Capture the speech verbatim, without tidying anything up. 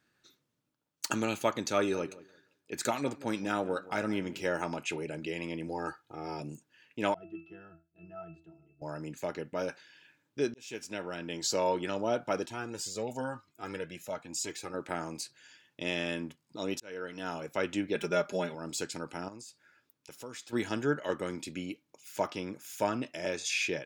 I'm going to fucking tell you, like, it's gotten to the point now where I don't even care how much weight I'm gaining anymore. Um, you know, I did care, and now I just don't anymore. I mean, fuck it. By the, the, the shit's never ending. So, you know what? By the time this is over, I'm going to be fucking six hundred pounds. And let me tell you right now, if I do get to that point where I'm six hundred pounds, the first three hundred are going to be fucking fun as shit.